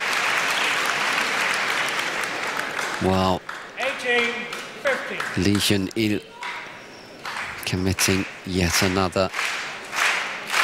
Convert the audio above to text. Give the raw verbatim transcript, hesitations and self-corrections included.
Well, Lee Junil committing yet another